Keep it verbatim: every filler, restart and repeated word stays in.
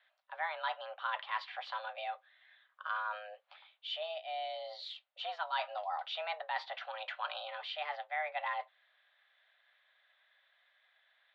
a very enlightening podcast for some of you. Um, she is, she's a light in the world. She made the best of twenty twenty. You know, she has a very good attitude.